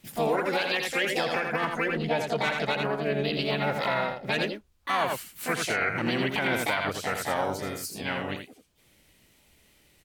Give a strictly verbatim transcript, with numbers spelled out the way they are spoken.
forward to that next race, the Elkhart Grand Prix, when you guys go back to that Northern Indiana uh, venue? Oh, for sure. I mean, we kind of established ourselves as, you know, we